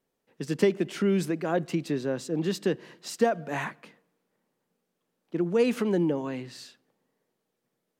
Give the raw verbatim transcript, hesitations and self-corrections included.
is to take the truths that God teaches us and just to step back, get away from the noise,